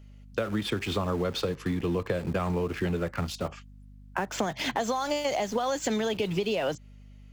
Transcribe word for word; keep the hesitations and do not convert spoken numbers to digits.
that research is on our website for you to look at and download if you're into that kind of stuff. Excellent. As long as, as well as some really good videos.